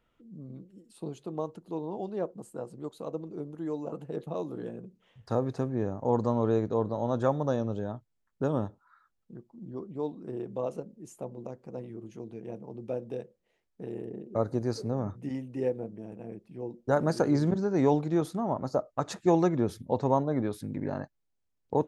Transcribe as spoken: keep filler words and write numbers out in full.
Sonuçta mantıklı olanı onu yapması lazım. Yoksa adamın ömrü yollarda heba olur yani. Tabii tabii ya. Oradan oraya git, oradan. Ona can mı dayanır ya? Değil mi? Yok, yo- Yol, e, bazen İstanbul'da hakikaten yorucu oluyor. Yani onu ben de e, Fark ediyorsun değil mi? değil diyemem yani. Evet, yol Ya mesela yorucu. İzmir'de de yol gidiyorsun ama mesela açık yolda gidiyorsun. Otobanda gidiyorsun gibi yani. O